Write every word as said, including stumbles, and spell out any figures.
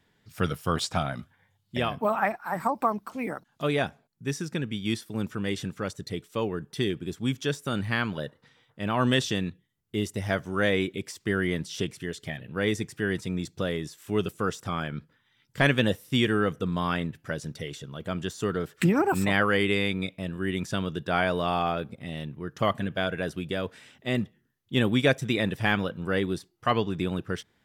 for the first time. Yeah. And, well, I, I hope I'm clear. Oh, yeah. This is going to be useful information for us to take forward, too, because we've just done Hamlet, and our mission is to have Ray experience Shakespeare's canon. Ray is experiencing these plays for the first time, kind of in a theater of the mind presentation. Like I'm just sort of Beautiful. narrating and reading some of the dialogue, and we're talking about it as we go. And, you know, we got to the end of Hamlet, and Ray was probably the only person